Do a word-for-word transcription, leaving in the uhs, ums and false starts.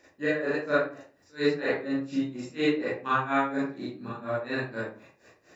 Yeah, that's what. So it's like when she said that manga, we have to eat manga. Then I'm like,